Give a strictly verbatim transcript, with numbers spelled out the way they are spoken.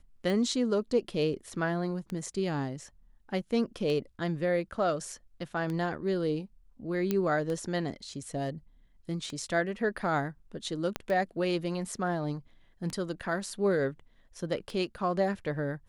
Then she looked at Kate, smiling with misty eyes. "I think, Kate, I'm very close, if I'm not really where you are this minute," she said. Then she started her car, but she looked back waving and smiling until the car swerved so that Kate called after her,